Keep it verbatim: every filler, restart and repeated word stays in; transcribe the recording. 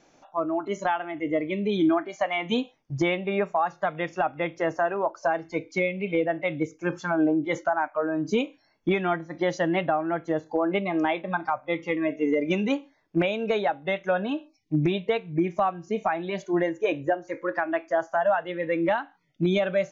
Notice రావడం అయితే జరిగింది. ఈ నోటీస్ అనేది జేఎన్టీయూ ఫాస్ట్ అప్డేట్స్ లో అప్డేట్ చేశారు. ఒకసారి చెక్ చేయండి, లేదంటే డిస్క్రిప్షన్ లో లింక్ ఇస్తాను, అక్కడ నుంచి ఈ నోటిఫికేషన్ ని డౌన్లోడ్ చేసుకోండి. నేను నైట్ మనకు అప్డేట్ చేయడం అయితే జరిగింది. మెయిన్ గా ఈ అప్డేట్ లోని BTech B Pharmacy final year students కి ఎగ్జామ్స్ ఎప్పుడు కండక్ట్ చేస్తారు, అదే విధంగా నియర్ బై